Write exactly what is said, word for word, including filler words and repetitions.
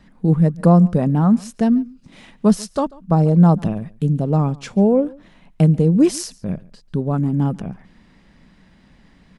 who had gone to announce them, was stopped by another in the large hall, and they whispered to one another.